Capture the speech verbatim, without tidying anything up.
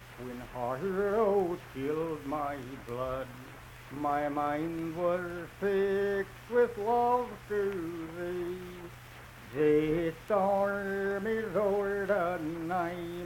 When heroes killed my blood, my mind was fixed with love to thee. This storm is over the night.